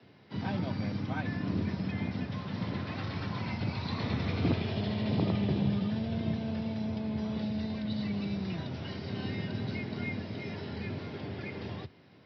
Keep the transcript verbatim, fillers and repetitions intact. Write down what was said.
Vai, meu velho, vai.